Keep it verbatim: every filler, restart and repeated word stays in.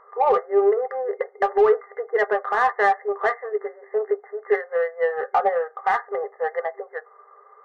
school. You maybe avoid speaking up in class or asking questions because you think the teachers or your other classmates are going to think you're